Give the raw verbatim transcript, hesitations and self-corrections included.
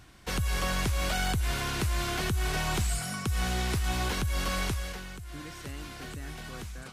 Do the same, for example, like that.